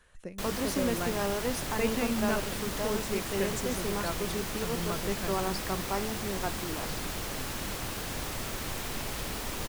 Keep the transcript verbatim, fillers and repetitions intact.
Otros investigadores han encontrado resultados diferentes y más positivos respecto a las campañas negativas.